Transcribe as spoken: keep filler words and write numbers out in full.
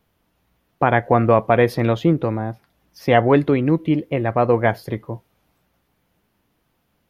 Para cuando aparecen los síntomas, se ha vuelto inútil el lavado gástrico.